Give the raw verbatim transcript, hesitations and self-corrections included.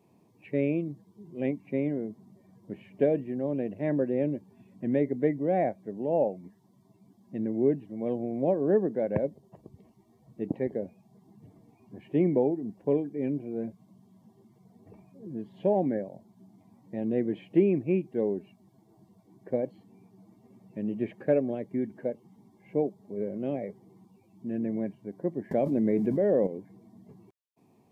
chain, link chain with, with studs, you know, and they'd hammer it in and make a big raft of logs in the woods. And well, when Water River got up, they'd take a, a steamboat and pull it into the, the sawmill, and they would steam heat those cuts, and they just cut them like you'd cut soap with a knife. And then they went to the cooper shop and they made the barrels.